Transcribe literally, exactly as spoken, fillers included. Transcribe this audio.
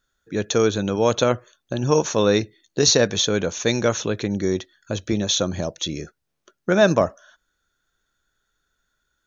your toes in the water, then hopefully this episode of Finger Flicking Good has been of some help to you. Remember,